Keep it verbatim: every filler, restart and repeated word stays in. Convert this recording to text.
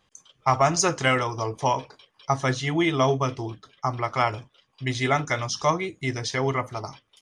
Abans de treure-ho del foc, afegiu-hi l'ou batut, amb la clara, vigilant que no es cogui i deixeu-ho refredar.